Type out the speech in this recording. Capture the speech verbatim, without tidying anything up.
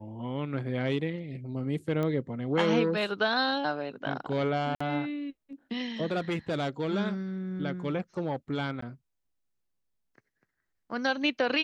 No, no es de aire, es un mamífero que pone Ay, huevos verdad, con verdad. cola. Sí. Otra pista, la cola, la Mm, cola es como plana. un ornitorrinco.